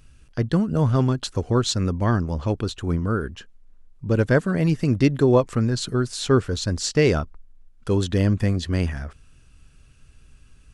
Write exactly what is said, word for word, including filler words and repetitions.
I don't know how much the horse in the barn will help us to emerge, but if ever anything did go up from this Earth's surface and stay up, those damn things may have.